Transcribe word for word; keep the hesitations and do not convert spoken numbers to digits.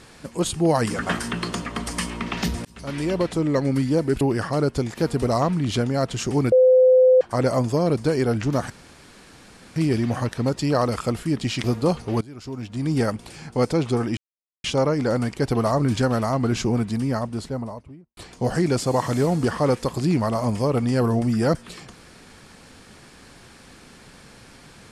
أسبوعيا. النيابة العمومية بتو إحالة الكاتب العام لجامعة شؤون على أنظار الدائرة الجناحية هي لمحاكمته على خلفية شيك ضده وزير الشؤون الدينية. وتجدر الإشارة إلى أن الكاتب العام للجامعة العامة للشؤون الدينية عبد السلام العطوي أحيل صباح اليوم بحالة تقديم على أنظار النيابة العمومية